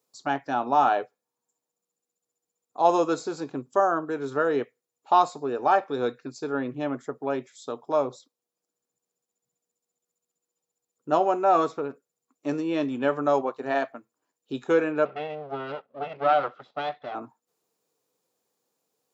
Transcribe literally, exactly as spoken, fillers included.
SmackDown Live. Although this isn't confirmed, it is very possibly a likelihood considering him and Triple H are so close. No one knows, but in the end, you never know what could happen. He could end up being the lead writer for SmackDown.